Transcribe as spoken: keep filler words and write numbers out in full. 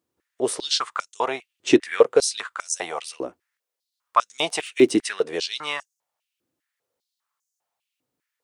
услышав который, четверка слегка заерзала. Подметив эти телодвижения,